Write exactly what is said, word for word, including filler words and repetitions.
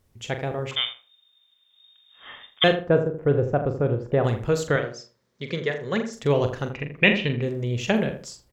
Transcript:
check out our show. That does it for this episode of Scaling Postgres. You can get links to all the content mentioned in the show notes.